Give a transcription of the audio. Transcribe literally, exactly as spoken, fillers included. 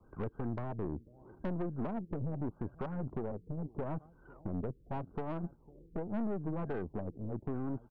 Rick and Bobby, and we'd love to have you subscribe to our podcast on this platform or any of the others like iTunes,